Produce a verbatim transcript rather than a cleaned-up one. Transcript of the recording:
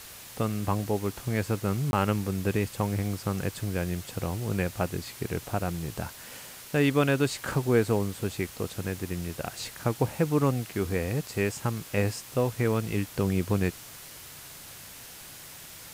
어떤 방법을 통해서든 많은 분들이 정행선 애청자님처럼 은혜 받으시기를 바랍니다. 자, 이번에도 시카고에서 온 소식 또 전해드립니다. 시카고 헤브론 교회 제삼 에스더 회원 일동이 보내